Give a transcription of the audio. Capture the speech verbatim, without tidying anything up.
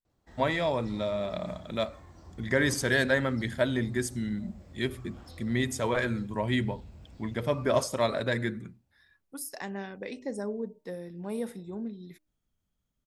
ميه ولا لا؟ الجري السريع دايما بيخلي الجسم يفقد كمية سوائل رهيبة، والجفاف بيأثر على الأداء جدا. بص، انا بقيت ازود الميه في اليوم اللي